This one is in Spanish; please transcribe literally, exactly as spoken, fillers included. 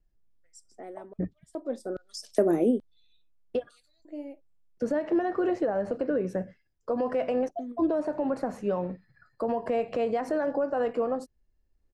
pues, o sea, el amor por esa persona no se te va a ir. Y a mí como que, tú sabes que me da curiosidad eso que tú dices, como que en ese punto de esa conversación, como que, que ya se dan cuenta de que uno